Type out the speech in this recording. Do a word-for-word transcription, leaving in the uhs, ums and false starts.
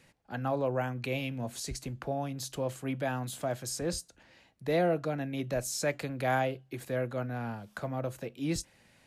an all-around game of sixteen points, twelve rebounds, five assists. They're going to need that second guy if they're going to come out of the East.